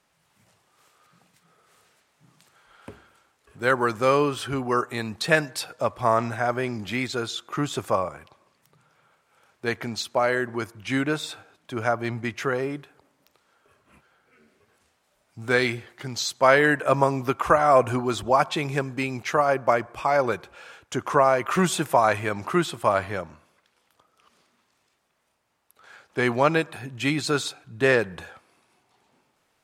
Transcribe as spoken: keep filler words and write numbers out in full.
There were those who were intent upon having Jesus crucified. They conspired with Judas to have him betrayed. They conspired among the crowd who was watching him being tried by Pilate to cry, "Crucify him, crucify him." They wanted Jesus dead.